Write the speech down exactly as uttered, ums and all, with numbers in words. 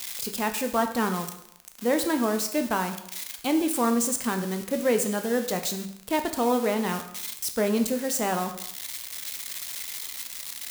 to capture Black Donald. There's my horse, goodbye. And before Missus Condiment could raise another objection, Capitola ran out, sprang into her saddle,